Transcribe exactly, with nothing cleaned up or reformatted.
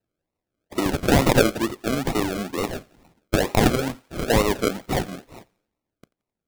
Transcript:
is translated into English by Alan Morgan Edmonds.